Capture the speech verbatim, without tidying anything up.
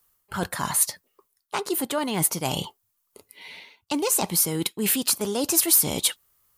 podcast. Thank you for joining us today. In this episode, we feature the latest research